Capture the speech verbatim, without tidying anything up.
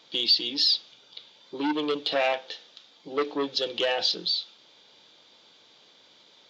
feces, leaving intact liquids and gases.